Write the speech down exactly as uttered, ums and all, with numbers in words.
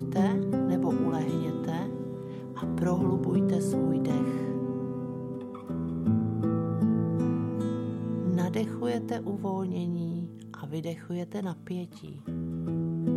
Ležte nebo ulehněte a prohlubujte svůj dech. Nadechujete uvolnění a vydechujete napětí.